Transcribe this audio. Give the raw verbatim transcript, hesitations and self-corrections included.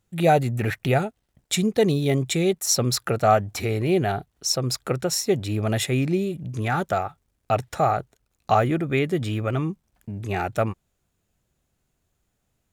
यादिदृष्ट्या चिन्तनीयञ्चेत् संस्कृताध्ययनेन संस्कृतस्य जीवनशैली ज्ञाता अर्थात् आयुर्वेदजीवनं ज्ञातम्